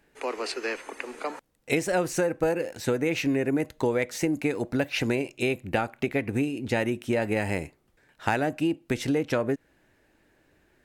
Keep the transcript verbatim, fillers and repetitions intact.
For Vasudhaiv Kutumbakam. इस अवसर पर स्वदेश निर्मित कोवैक्सिन के उपलक्ष्य में एक डाक टिकट भी जारी किया गया है। हालांकि पिछले चौबीस